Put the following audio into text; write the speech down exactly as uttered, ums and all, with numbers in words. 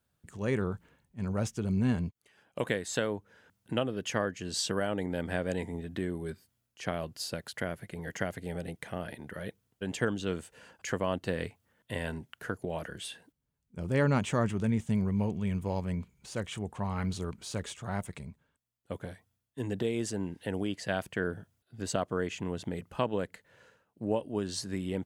later and arrested him then. Okay, so none of the charges surrounding them have anything to do with child sex trafficking or trafficking of any kind, right? In terms of Travante and Kirk Waters. No, they are not charged with anything remotely involving sexual crimes or sex trafficking. Okay. In the days and, and weeks after this operation was made public, what was the